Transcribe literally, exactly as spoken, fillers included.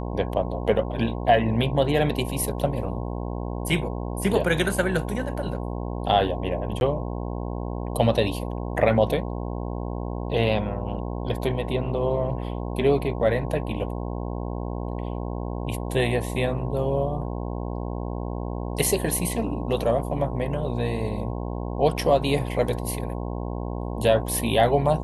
de espalda. Pero el, al mismo día le metí bíceps también, ¿o no? Sí, pues, sí, pues, Ya. pero quiero saber los tuyos de espalda. Ah, ya, mira, yo, como te dije, remote, em, le estoy metiendo, creo que cuarenta kilos. Y estoy haciendo... Ese ejercicio lo trabajo más o menos de ocho a diez repeticiones. Ya si hago más